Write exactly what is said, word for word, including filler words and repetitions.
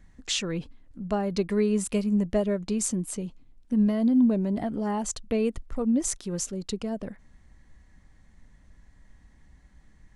luxury, by degrees getting the better of decency, the men and women at last bathed promiscuously together.